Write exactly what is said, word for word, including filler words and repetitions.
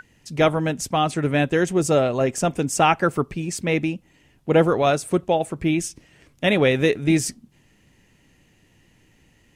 government-sponsored event. Theirs was a, like something soccer for peace, maybe, whatever it was, football for peace. Anyway, the, these